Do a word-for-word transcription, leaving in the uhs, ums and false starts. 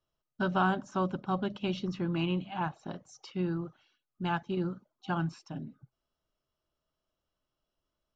Levant sold the publication's remaining assets to Matthew Johnston.